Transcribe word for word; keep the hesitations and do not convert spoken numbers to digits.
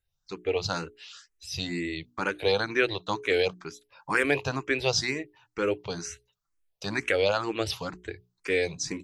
Tú, pero, o sea, si para creer en Dios lo tengo que ver, pues, obviamente no pienso así, pero pues tiene que haber algo más fuerte que en